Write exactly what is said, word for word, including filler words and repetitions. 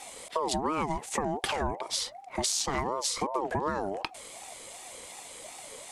He's really from cowardice. His silence hit the ground.